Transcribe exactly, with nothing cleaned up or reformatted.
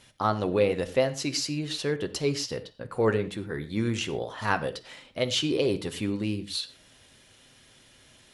On the way, the fancy seized her to taste it, according to her usual habit, and she ate a few leaves.